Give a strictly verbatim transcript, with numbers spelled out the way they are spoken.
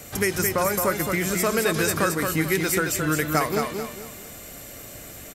Activate Dispelling so I can fusion summon and discard with Hugin to search for Runic Fountain.